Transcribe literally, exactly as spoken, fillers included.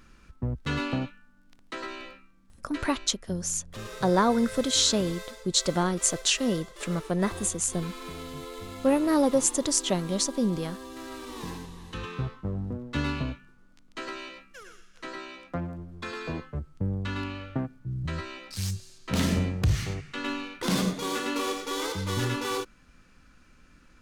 Comprachicos, allowing for the shade which divides a trade from a fanaticism, were analogous to the stranglers of India.